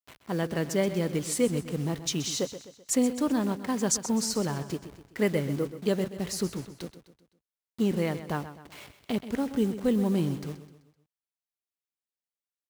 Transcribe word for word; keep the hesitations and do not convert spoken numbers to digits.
Alla tragedia del seme che marcisce, se ne tornano a casa sconsolati, credendo di aver perso tutto. In realtà, è proprio in quel momento